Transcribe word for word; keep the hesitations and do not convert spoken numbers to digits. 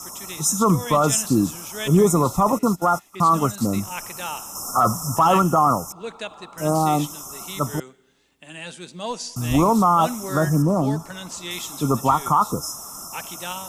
This is from BuzzFeed, and he was a Republican black congressman, uh, Byron Donald. Looked up the pronunciation of the Hebrew, and as with most things, will not let him in to the Black Caucus.